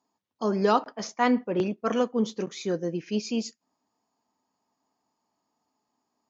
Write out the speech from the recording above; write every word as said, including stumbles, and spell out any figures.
El lloc està en perill per la construcció d'edificis.